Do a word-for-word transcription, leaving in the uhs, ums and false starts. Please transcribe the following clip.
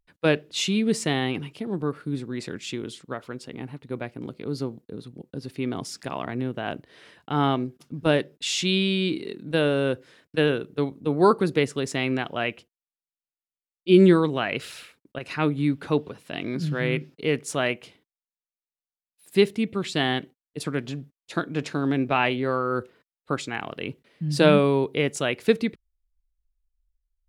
But she was saying, and I can't remember whose research she was referencing. I'd have to go back and look. It was a it was a, it was a female scholar. I knew that. Um, but she the the the the work was basically saying that like in your life, like how you cope with things, mm-hmm. right? It's like fifty percent is sort of de- ter- determined by your personality. Mm-hmm. So it's like fifty percent